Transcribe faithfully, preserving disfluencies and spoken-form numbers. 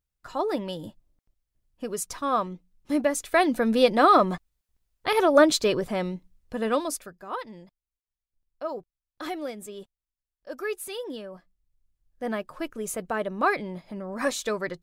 calling me. It was Tom, my best friend from Vietnam. I had a lunch date with him, but I'd almost forgotten. Oh, I'm Lindsay. Great seeing you. Then I quickly said bye to Martin and rushed over to